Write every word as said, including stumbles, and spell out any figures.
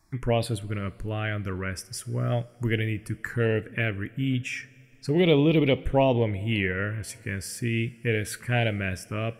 process. We're going to apply on the rest as well. We're going to need to curve every edge. So we got a little bit of problem here. As you can see, it is kind of messed up.